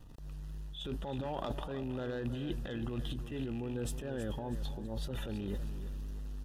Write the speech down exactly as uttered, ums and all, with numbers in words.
Cependant, après une maladie, elle doit quitter le monastère et rentre dans sa famille.